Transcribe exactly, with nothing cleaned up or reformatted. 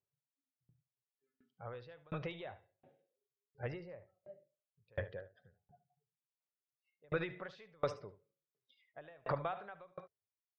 હવે શેક બંધ થઈ ગયા હજી છે એ બધી પ્રસિદ્ધ વસ્તુ એટલે ખંભાતના ભક્તો